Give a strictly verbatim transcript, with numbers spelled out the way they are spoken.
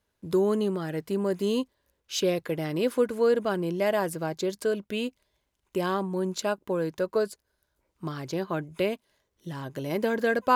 दोन इमारतीं मदीं शेंकड्यांनी फूट वयर बांदिल्ल्या राजवाचेर चलपी त्या मनशाक पळयतकच म्हाजें हड्डें लागलें धडधडपाक.